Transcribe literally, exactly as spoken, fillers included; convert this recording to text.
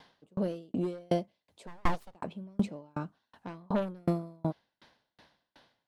就会约球啊，打乒乓球啊，然后呢